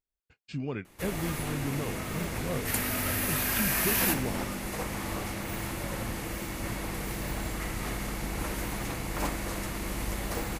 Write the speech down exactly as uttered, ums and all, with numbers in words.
She wanted everyone to know what love is too good for one.